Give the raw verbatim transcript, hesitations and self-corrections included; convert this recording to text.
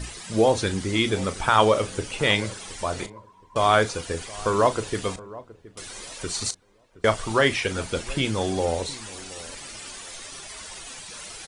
was indeed in the power of the king by the exercise of his prerogative of the operation of the penal laws.